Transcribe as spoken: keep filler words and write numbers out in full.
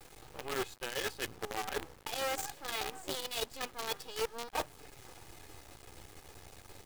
I want to stay. I say bribe. It was fun seeing it jump on the table.